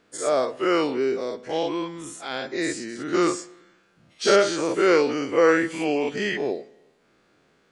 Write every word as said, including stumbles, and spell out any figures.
are filled with uh, problems and issues because churches are filled with very flawed people.